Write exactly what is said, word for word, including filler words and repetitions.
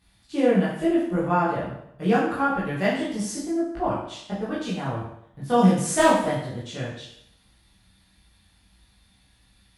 Cheering a fit of bravado, a young carpenter ventured to sit in the porch at the witching hour, and saw himself enter the church.